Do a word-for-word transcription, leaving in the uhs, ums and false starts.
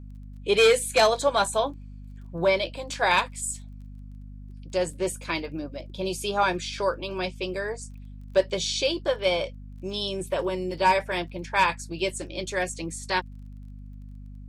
It is skeletal muscle. When it contracts, it does this kind of movement. Can you see how I'm shortening my fingers? But the shape of it means that when the diaphragm contracts, we get some interesting stuff.